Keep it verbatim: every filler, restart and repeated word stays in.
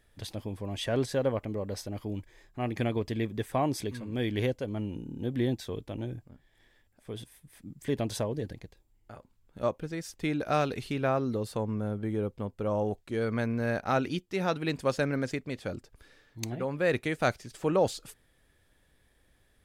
destination för honom. Chelsea hade varit en bra destination. Han hade kunnat gå till Liv- det fanns liksom mm. möjligheter, men nu blir det inte så, utan nu får flytta till Saudi helt enkelt. Ja. Ja, precis, till Al-Hilal då, som bygger upp något bra, och men Al-Ittihad vill inte vara sämre med sitt mittfält. De verkar ju faktiskt få loss